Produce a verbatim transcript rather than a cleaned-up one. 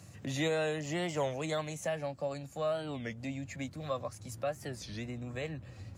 J'ai, j'ai, j'ai envoyé un message encore une fois au mec de YouTube et tout, on va voir ce qui se passe, j'ai des nouvelles.